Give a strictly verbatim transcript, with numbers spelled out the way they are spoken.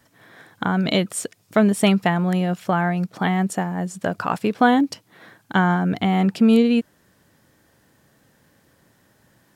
Um, it's from the same family of flowering plants as the coffee plant. Um, and community